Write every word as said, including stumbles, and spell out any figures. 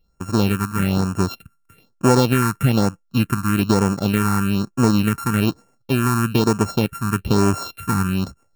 float of the ground, just whatever kind of you can do to get an underarm where you look for a little bit of the section to toast, and